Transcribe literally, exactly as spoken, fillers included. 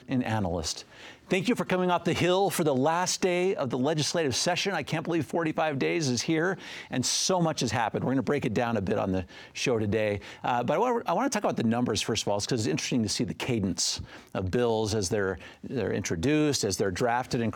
and analyst. Thank you for coming off the Hill for the last day of the legislative session. I can't believe forty-five days is here, and so much has happened. We're going to break it down a bit on the show today. Uh, but I want, to, I want to talk about the numbers, first of all, because it's interesting to see the cadence of bills as they're, they're introduced, as they're drafted and